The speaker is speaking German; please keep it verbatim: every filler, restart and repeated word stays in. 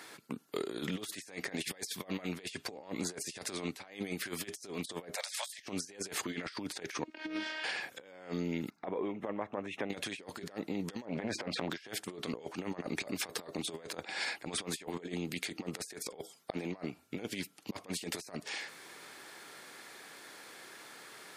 äh, lustig sein kann. Ich weiß, wann man welche Pointen setzt. Ich hatte so ein Timing für Witze und so weiter. Das wusste ich schon sehr, sehr früh in der Schulzeit schon. Ähm, aber irgendwann macht man sich dann natürlich auch Gedanken, wenn man, wenn es dann zum Geschäft wird und auch, ne, man hat einen Plattenvertrag und so weiter, dann muss man sich auch überlegen, wie kriegt man das jetzt auch an den Mann? Ne? Wie macht man sich interessant?